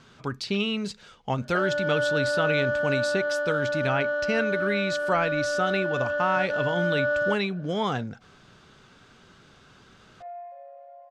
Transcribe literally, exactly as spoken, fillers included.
For teens on Thursday, mostly sunny and twenty-six. Thursday night, ten degrees. Friday, sunny with a high of only twenty-one.